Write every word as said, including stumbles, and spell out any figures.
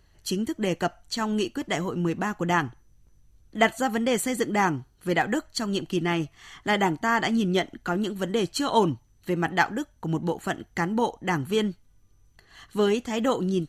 chính thức đề cập trong nghị quyết đại hội mười ba của Đảng. Đặt ra vấn đề xây dựng Đảng về đạo đức trong nhiệm kỳ này là Đảng ta đã nhìn nhận có những vấn đề chưa ổn về mặt đạo đức của một bộ phận cán bộ, đảng viên. Với thái độ nhìn